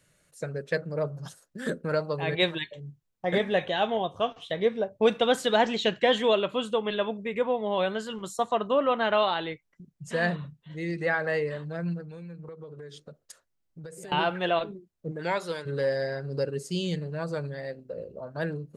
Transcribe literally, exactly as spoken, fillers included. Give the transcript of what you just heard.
سندوتشات مربى. مربى من هجيب لك غير. هجيب لك يا عم، ما تخافش، هجيب لك، وانت بس بهات لي شات كاجو ولا فستق من اللي ابوك بيجيبهم وهو نازل من السفر دول، وانا هروق عليك. سهل، دي دي عليا. المهم المهم المربى بالقشطه. بس يا ال- عم لو ان معظم المدرسين ومعظم ال- العمال